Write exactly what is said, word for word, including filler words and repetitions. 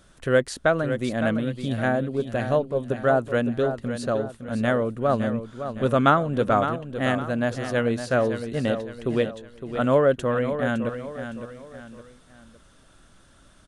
After expelling the enemy, he had, with the help of the brethren, built himself a narrow dwelling, with a mound about it, and the necessary cells in it, to wit, an oratory and